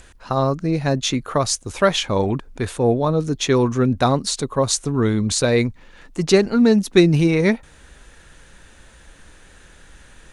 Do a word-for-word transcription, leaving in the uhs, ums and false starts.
Hardly had she crossed the threshold before one of the children danced across the room, saying, "The gentleman's been here."